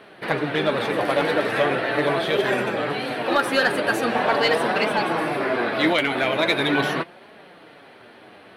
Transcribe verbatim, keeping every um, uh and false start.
Están cumpliendo con ciertos parámetros que son reconocidos en el mundo, ¿no? ¿Cómo ha sido la aceptación por parte de las empresas? Y bueno, la verdad que tenemos